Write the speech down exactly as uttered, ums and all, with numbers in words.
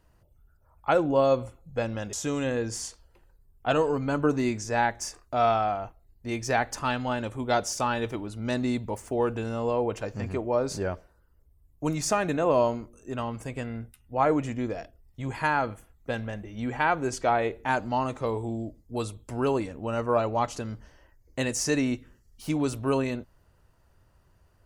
I love Ben Mendes. As soon as I don't remember the exact uh, the exact timeline of who got signed, if it was Mendy before Danilo, which I think mm-hmm. it was. Yeah. When you signed Danilo, I'm, you know, I'm thinking, why would you do that? You have Ben Mendy. You have this guy at Monaco who was brilliant. Whenever I watched him, and at City, he was brilliant.